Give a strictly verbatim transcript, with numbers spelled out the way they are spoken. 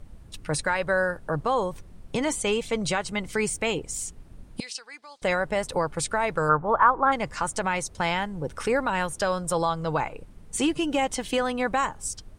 prescriber, or both in a safe and judgment-free space. Your Cerebral therapist or prescriber will outline a customized plan with clear milestones along the way, so you can get to feeling your best.